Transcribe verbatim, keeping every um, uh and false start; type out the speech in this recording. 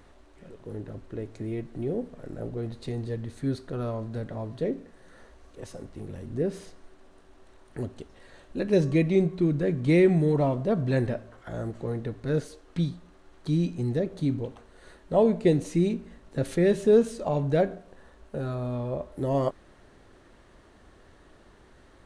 I'm going to apply create new, and I'm going to change the diffuse color of that object. Okay, something like this. Okay, let us get into the game mode of the Blender. I am going to press P key in the keyboard. Now you can see the faces of that uh, no